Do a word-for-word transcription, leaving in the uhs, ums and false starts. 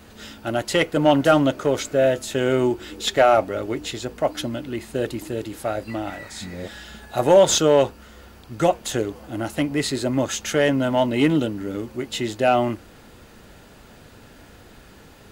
and I take them on down the coast there to Scarborough, which is approximately thirty to thirty-five miles. Yeah. I've also got to, and I think this is a must, train them on the inland route, which is down